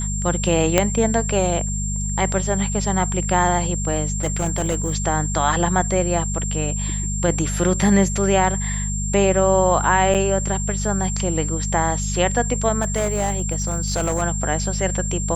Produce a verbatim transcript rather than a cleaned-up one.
porque yo entiendo que hay personas que son aplicadas y pues de pronto les gustan todas las materias porque pues disfrutan de estudiar, pero hay otras personas que les gusta cierto tipo de materias y que son solo buenos para esos cierto tipo.